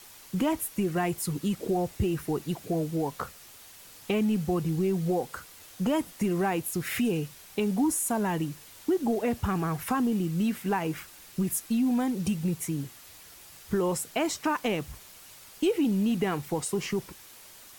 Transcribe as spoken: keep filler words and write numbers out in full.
get the right to equal pay for equal work. Anybody wey work get the right to fair and good salary wey go help am and family live life with human dignity plus extra help if e need am for social